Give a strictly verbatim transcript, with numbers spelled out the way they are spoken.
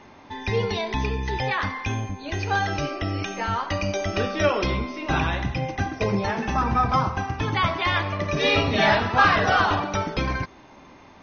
新年新气象，迎春迎吉祥，辞旧迎新来，虎年棒棒棒！祝大家新年快乐！